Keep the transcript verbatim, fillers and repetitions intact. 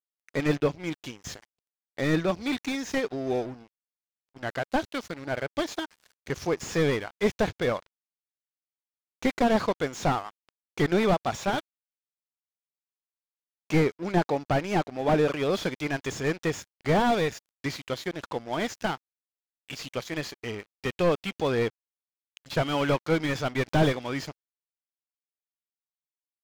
en el dos mil quince. En el dos mil quince hubo un, una catástrofe en una represa que fue severa. Esta es peor. ¿Qué carajo pensaban? ¿Que no iba a pasar? ¿Que una compañía como Vale Río Doce, que tiene antecedentes graves de situaciones como esta, y situaciones eh, de todo tipo de, llamémoslo, crímenes ambientales, como dicen,